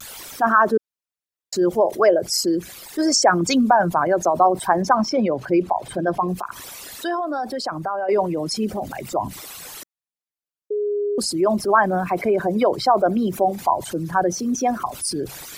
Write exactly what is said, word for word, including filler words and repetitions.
那他就吃或为了吃，就是想尽办法要找到船上现有可以保存的方法。最后呢，就想到要用油漆桶来装。不使用之外呢，还可以很有效的密封保存它的新鲜好吃。